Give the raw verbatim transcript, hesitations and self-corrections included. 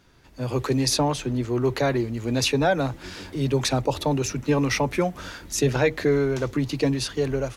reconnaissance au niveau local et au niveau national. Et donc, c'est important de soutenir nos champions. C'est vrai que la politique industrielle de la